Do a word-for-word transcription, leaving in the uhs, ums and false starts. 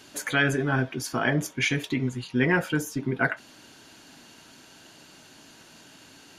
Kreise innerhalb des Vereins beschäftigen sich längerfristig mit Aktivitäten